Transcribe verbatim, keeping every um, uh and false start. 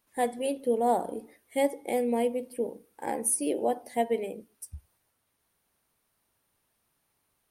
had been to lie hid in my bedroom and see what happened.